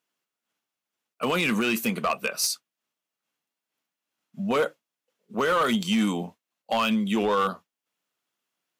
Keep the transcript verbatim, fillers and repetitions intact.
I want you to really think about this. Where, where are you on your